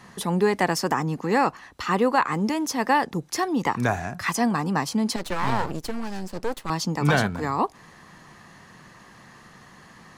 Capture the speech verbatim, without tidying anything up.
정도에 따라서 나뉘고요. 발효가 안 된 차가 녹차입니다. 네. 가장 많이 마시는 차죠. 네. 이정환 아나운서도 좋아하신다고 네, 하셨고요. 네.